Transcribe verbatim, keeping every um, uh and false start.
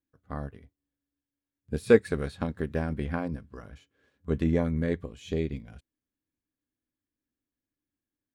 party. The six of us hunkered down behind the brush, with the young maples shading us.